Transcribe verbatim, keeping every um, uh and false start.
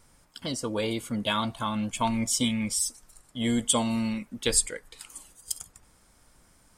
is away from downtown Chongqing's Yuzhong district.